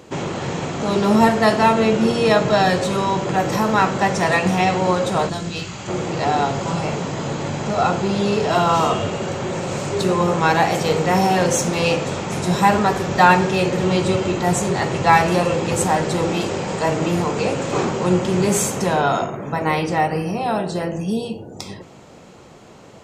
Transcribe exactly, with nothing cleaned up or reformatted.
तो लोहरदगा में भी अब जो प्रथम आपका चरण है वो चौदह मई को है। तो अभी जो हमारा एजेंडा है उसमें जो हर मतदान केंद्र में जो पीठासीन अधिकारी और उनके साथ जो भी कर्मी होंगे उनकी लिस्ट बनाई जा रही है और जल्द ही